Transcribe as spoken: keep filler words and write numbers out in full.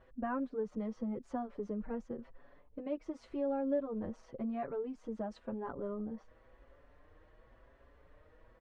Boundlessness in itself is impressive. It makes us feel our littleness, and yet releases us from that littleness.